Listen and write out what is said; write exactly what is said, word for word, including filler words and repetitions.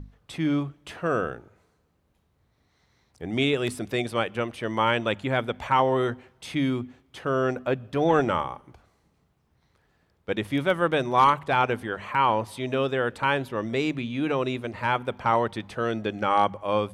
to turn. Immediately, some things might jump to your mind, like you have the power to turn a doorknob. But if you've ever been locked out of your house, you know there are times where maybe you don't even have the power to turn the knob of